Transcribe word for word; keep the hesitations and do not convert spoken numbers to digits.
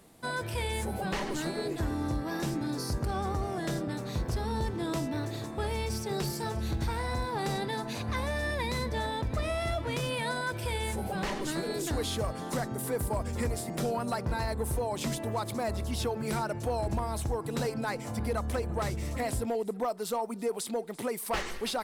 For my mama's home. Swisher, crack the fifth-er, Hennessy pouring like Niagara Falls. Used to watch Magic, he showed me how to ball. Mom's working late night to get our plate right. Had some older brothers, all we did was smoke and play fight. Wish I